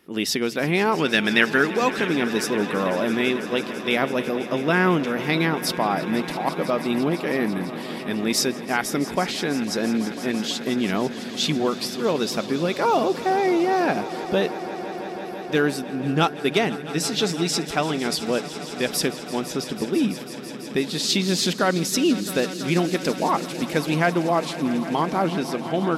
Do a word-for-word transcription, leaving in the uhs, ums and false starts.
Lisa goes to hang out with them, and they're very welcoming of this little girl, and they like they have like a, a lounge or a hangout spot, and they talk about being Wiccan, and, and Lisa asks them questions, and, and and you know she works through all this stuff. They're like, oh, okay, yeah, but there's not. Again, this is just Lisa telling us what the episode wants us to believe. They just she's just describing scenes that we don't get to watch because we had to watch montages of Homer